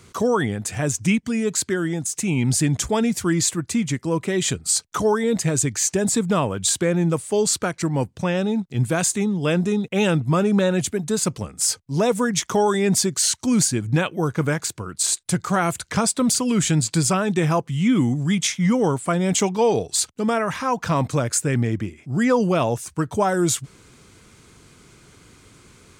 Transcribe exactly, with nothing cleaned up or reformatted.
Corient has deeply experienced teams in twenty-three strategic locations. Corient has extensive knowledge spanning the full spectrum of planning, investing, lending, and money management disciplines. Leverage Corient's exclusive network of experts to craft custom solutions designed to help you reach your financial goals, no matter how complex they may be. Real wealth requires...